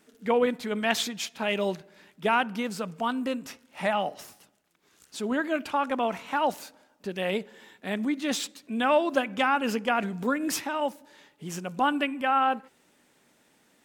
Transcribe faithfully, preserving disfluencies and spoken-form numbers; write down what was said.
go into a message titled, God Gives Abundant Health. So we're going to talk about health today, and we just know that God is a God who brings health. He's an abundant God.